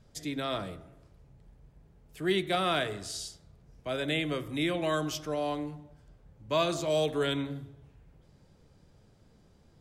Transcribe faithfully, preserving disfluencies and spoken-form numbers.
sixty-nine. Three guys by the name of Neil Armstrong, Buzz Aldrin,